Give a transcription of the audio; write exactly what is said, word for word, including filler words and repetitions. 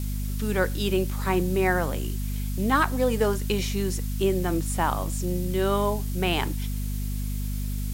food or eating primarily, not really those issues in themselves. No, ma'am.